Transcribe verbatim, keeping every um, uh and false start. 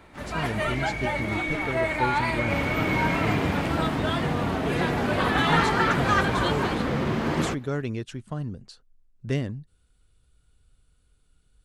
Time beans could be picked over frozen ground. Disregarding its refinements. Then,